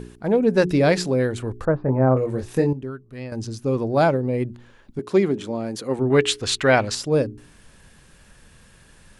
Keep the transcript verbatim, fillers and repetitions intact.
I noted that the ice layers were pressing out over thin dirt bands as though the latter made the cleavage lines over which the strata slid.